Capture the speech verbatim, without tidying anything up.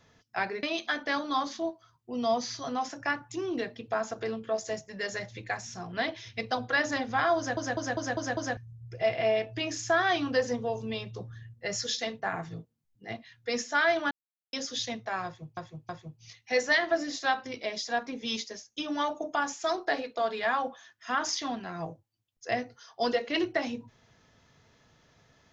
Tem até o nosso, o nosso, a nossa caatinga, que passa por um processo de desertificação, né? Então, preservar os, os, os, os, os, os é, é, pensar em um desenvolvimento é, sustentável, né? Pensar em uma sustentável, reservas extrativistas e uma ocupação territorial racional, certo? Onde aquele território